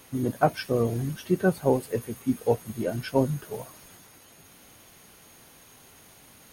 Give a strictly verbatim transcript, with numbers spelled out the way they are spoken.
Mit Absteuerung steht das Haus effektiv offen wie ein Scheunentor.